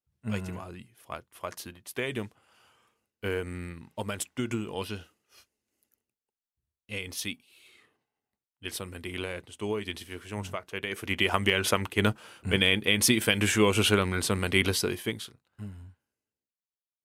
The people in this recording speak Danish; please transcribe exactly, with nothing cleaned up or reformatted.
mm. rigtig meget i fra, fra et tidligt stadium. Øhm, og man støttede også A N C, Nelson Mandela er den store identifikationsfaktor i dag, fordi det er ham, vi alle sammen kender. Mm. Men A N C fandtes jo også, selvom Nelson Mandela sad i fængsel. Mm.